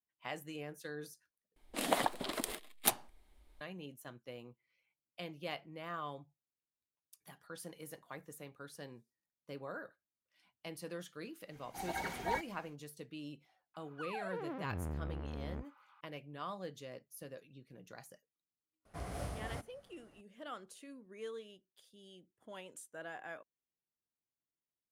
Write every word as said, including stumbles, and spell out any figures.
has the answers. I need something. And yet now that person isn't quite the same person they were. And so there's grief involved. So it's, it's really having just to be aware that that's coming in and acknowledge it so that you can address it. Yeah, and I think you you hit on two really key points that I, I